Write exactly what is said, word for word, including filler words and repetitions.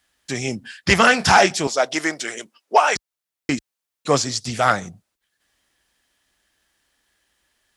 to him. Divine titles are given to him. Why? Because he's divine.